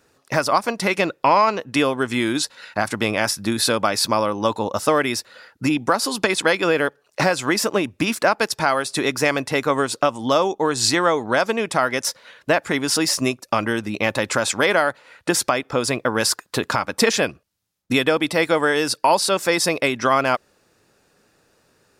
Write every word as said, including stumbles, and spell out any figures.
has often taken on deal reviews after being asked to do so by smaller local authorities, the Brussels-based regulator has recently beefed up its powers to examine takeovers of low or zero revenue targets that previously sneaked under the antitrust radar despite posing a risk to competition. The Adobe takeover is also facing a drawn-out